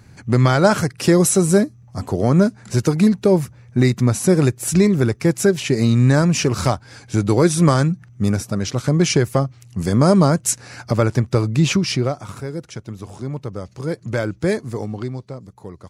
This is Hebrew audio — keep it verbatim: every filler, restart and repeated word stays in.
במהלך הכאוס הזה, הקורונה, זה תרגיל טוב להתמסר לצליל ולקצב שאינם שלך. זה דורש זמן, מן הסתם יש לכם בשפע ומאמץ, אבל אתם תרגישו שירה אחרת כשאתם זוכרים אותה בעל פה ואומרים אותה בקול כך.